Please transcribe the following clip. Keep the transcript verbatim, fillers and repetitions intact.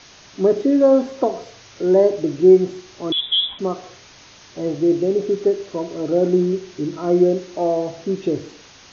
Material stocks led the gains on benchmarks as they benefited from a rally in iron ore futures.